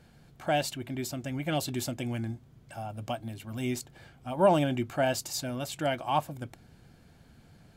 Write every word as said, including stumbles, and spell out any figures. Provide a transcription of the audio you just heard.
pressed, we can do something. We can also do something when uh, the button is released. Uh, we're only going to do pressed, so let's drag off of the